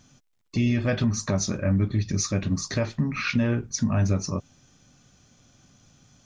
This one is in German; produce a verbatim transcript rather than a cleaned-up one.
Die Rettungsgasse ermöglicht es Rettungskräften, schnell zum Einsatz